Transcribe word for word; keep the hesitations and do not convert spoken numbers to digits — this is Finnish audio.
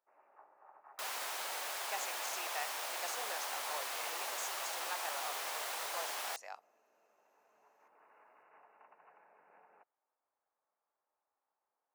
käsitys siitä, että mitä sun mielestä on oikein, niin miten sitten sun lähellä on toisenlaisia